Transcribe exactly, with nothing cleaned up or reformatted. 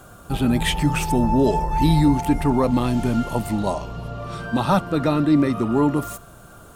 As an excuse for war, he used it to remind them of love. Mahatma Gandhi made the world a